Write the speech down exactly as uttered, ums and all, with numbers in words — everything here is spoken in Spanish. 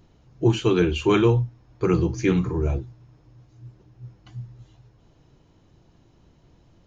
Uso del suelo, producción rural.